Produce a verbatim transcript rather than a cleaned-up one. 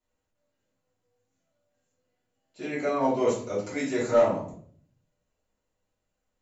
Телеканал Дождь. Открытие храма.